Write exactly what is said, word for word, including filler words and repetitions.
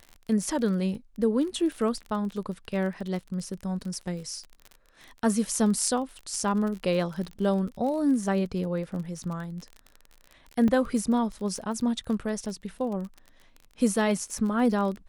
and suddenly the wintry frost-bound look of care had left Mister Thornton's face, as if some soft summer gale had blown all anxiety away from his mind. And though his mouth was as much compressed as before, his eyes smiled out